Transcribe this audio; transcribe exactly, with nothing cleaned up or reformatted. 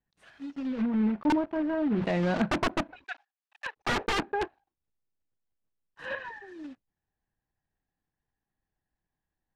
さんじゅうよんもう猫股じゃんみたいな。